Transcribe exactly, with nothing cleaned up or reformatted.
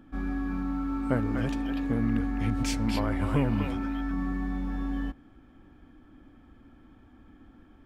I let him into my home.